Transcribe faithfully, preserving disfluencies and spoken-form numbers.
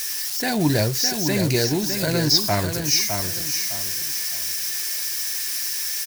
Tawlaft taneggarut ara nesqerdec.